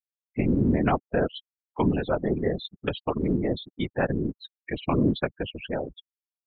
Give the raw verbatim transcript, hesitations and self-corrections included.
himenòpters, com les abelles, les formigues i tèrmits, que són insectes socials.